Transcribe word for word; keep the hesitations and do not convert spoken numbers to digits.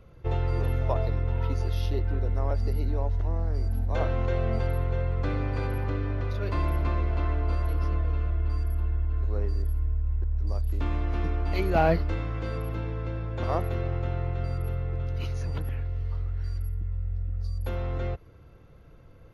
Little fucking piece of shit, dude. Now I have to hit you offline. Fuck. Sweet. Lazy. Lucky. Hey, guys. Huh?